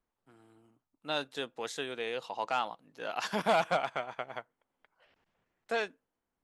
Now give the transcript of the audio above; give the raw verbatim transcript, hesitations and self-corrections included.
嗯，那这博士就得好好干了，你这。但